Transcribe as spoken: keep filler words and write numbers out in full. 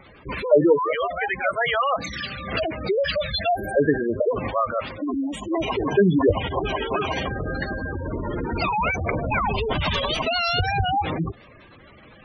大丈夫。気をつけてくださいよ。真是的。